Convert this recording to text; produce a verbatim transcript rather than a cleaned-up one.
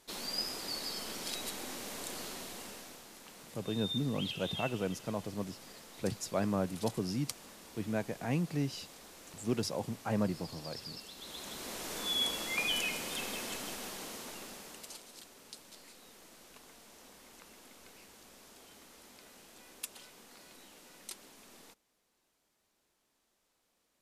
verbringen. Das müssen auch nicht drei Tage sein. Es kann auch, dass man sich vielleicht zweimal die Woche sieht, wo ich merke, eigentlich würde es auch einmal die Woche reichen.